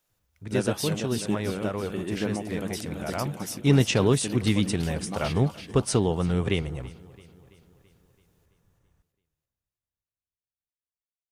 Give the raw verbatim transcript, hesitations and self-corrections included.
где закончилось мое второе путешествие к этим горам, и началось удивительное в страну, поцелованную временем.